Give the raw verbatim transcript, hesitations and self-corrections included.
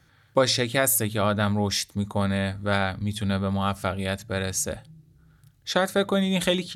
با شکسته که آدم رشد میکنه و میتونه به موفقیت برسه. شاید فکر کنید این خیلی